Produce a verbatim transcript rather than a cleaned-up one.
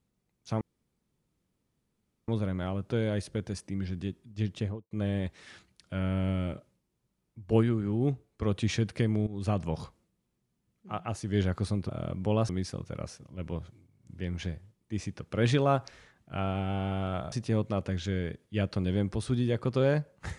Samozrejme, ale to je aj späté s tým, že de- tehotné uh, bojujú proti všetkému za dvoch. A asi vieš, ako som to uh, bola myslel teraz, lebo viem, že ty si to prežila a si tehotná, takže ja to neviem posúdiť, ako to je.